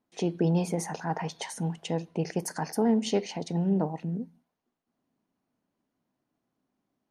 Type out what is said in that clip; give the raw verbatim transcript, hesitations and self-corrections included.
чийг биенээсээ салгаад хайчихсан учраас дэлгэц галзуу юм шиг шажигнан дуурна.